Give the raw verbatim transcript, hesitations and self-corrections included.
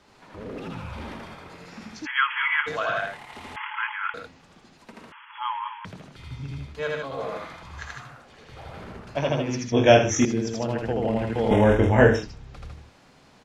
回来，I still got to see this wonderful, wonderful work of art.